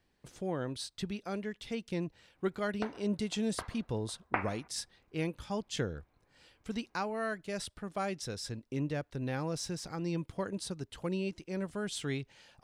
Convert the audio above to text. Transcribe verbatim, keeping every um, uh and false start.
forums to be undertaken regarding Indigenous peoples' rights and culture. For the hour, our guest provides us an in-depth analysis on the importance of the twenty-eighth anniversary